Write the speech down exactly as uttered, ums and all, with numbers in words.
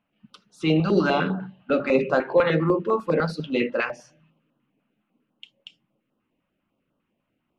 Sin duda, lo que destacó en el grupo fueron sus letras.